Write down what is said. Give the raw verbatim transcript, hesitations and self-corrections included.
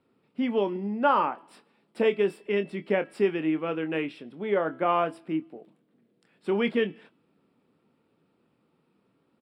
He will not take us into captivity of other nations. We are God's people. So we can